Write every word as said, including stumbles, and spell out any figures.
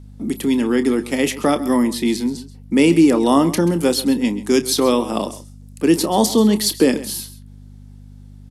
between the regular cash crop growing seasons may be a long-term investment in good soil health, but it's also an expense.